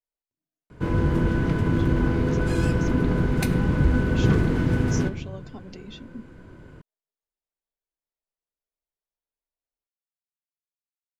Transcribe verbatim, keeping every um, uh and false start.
Social accommodation.